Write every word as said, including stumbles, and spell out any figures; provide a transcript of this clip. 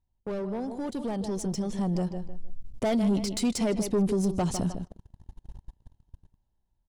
Boil one quart of lentils until tender. Then heat two tablespoonfuls of butter.